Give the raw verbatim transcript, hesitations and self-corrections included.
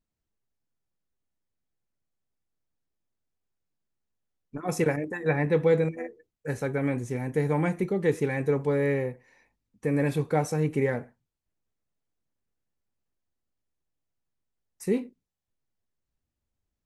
No, si la gente, la gente puede tener, exactamente, si la gente es doméstico, que si la gente lo puede tener en sus casas y criar. ¿Sí?